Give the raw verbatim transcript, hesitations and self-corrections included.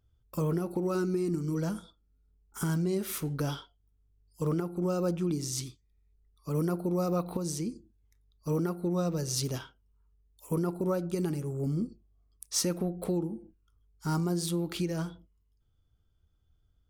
olunaku lw'ameenunula, ameefuga, olunaku lw'abajulizi, olunaku lw'abakozi, olunaku lw'abazira, olunaku lwa jjana ne luwumu, ssekukkulu, amazuukira.